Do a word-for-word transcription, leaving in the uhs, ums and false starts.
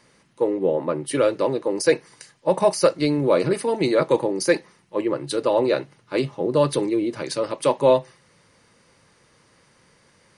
共和民主兩黨嘅共識。我確實認為喺呢方面有一個共識。我與民主黨人喺好多重要議題上合作過。